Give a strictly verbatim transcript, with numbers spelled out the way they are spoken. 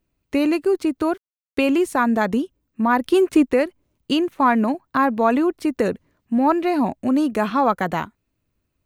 ᱛᱮᱞᱮᱜᱩ ᱪᱤᱛᱟᱹᱨ ᱯᱮᱞᱤ ᱥᱟᱱᱫᱟᱫᱤ, ᱢᱟᱨᱠᱤᱱ ᱪᱤᱛᱟᱹᱨ ᱤᱱᱯᱷᱟᱨᱱᱳ ᱟᱨ ᱵᱚᱞᱤᱣᱩᱰ ᱪᱤᱛᱟᱹᱨ ᱢᱚᱱ ᱨᱮᱦᱚᱸ ᱩᱱᱤᱭ ᱜᱟᱦᱟᱣ ᱟᱠᱟᱫᱟ ᱾